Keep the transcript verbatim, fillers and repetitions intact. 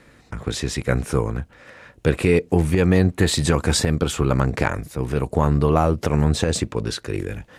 a qualsiasi canzone, perché ovviamente si gioca sempre sulla mancanza, ovvero quando l'altro non c'è si può descrivere.